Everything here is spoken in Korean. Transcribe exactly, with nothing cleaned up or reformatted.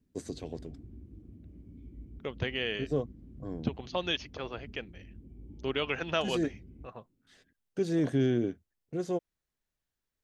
없었어 적어도. 그럼 되게 그래서 어 조금 선을 지켜서 했겠네. 노력을 했나 그지 보네. 어. 그지 그 그래서